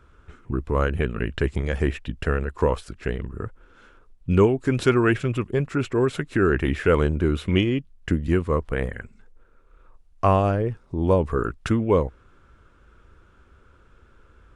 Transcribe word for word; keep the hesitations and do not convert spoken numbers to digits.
replied Henry, taking a hasty turn across the chamber. "No considerations of interest or security shall induce me to give up Anne. I love her too well